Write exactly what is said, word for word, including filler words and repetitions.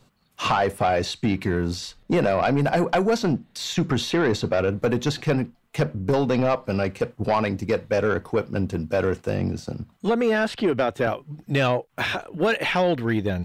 hi-fi speakers. You know, I mean, I, I wasn't super serious about it, but it just kind of kept building up, and I kept wanting to get better equipment and better things. And let me ask you about that. Now, what, how old were you then?